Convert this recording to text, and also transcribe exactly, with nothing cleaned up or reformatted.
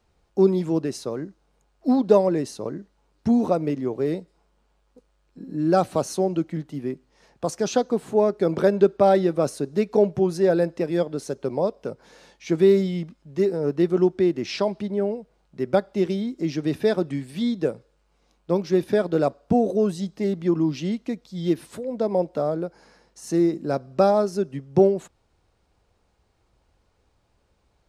au niveau des sols ou dans les sols pour améliorer la façon de cultiver. Parce qu'à chaque fois qu'un brin de paille va se décomposer à l'intérieur de cette motte, je vais y dé- développer des champignons, des bactéries, et je vais faire du vide. Donc je vais faire de la porosité biologique qui est fondamentale. C'est la base du bon